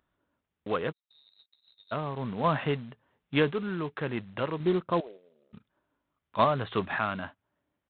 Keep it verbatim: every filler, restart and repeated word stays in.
ويبقى خيار واحد يدلك للدرب القويم. قال سبحانه: